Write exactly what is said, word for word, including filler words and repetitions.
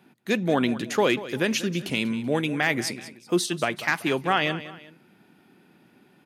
Good Morning Detroit eventually became Morning Magazine, hosted by Kathy O'Brien